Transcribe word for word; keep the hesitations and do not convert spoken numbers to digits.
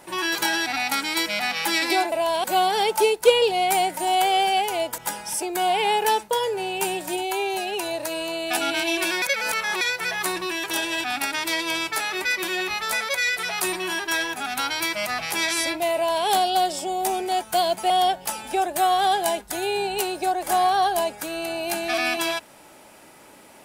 Γιορτάκι και λεδέκ, σήμερα πανηγύρι. Σήμερα αλλάζουν τα παιδιά, Γιοργάκι, Γιοργάκι.